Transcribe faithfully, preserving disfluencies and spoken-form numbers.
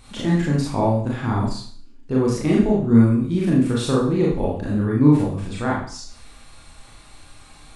entrance hall of the house, there was ample room even for Sir Leopold in the removal of his wraps.